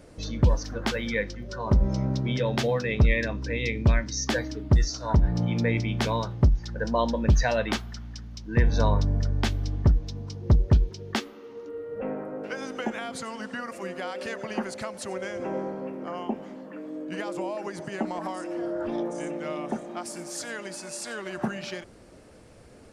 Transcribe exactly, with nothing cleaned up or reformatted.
She was the player you can't. We are mourning and I'm paying my respect with this song. He may be gone, but the Mamba mentality lives on. This has been absolutely beautiful, you guys. I can't believe it's come to an end. Um, you guys will always be in my heart, and uh, I sincerely, sincerely appreciate it.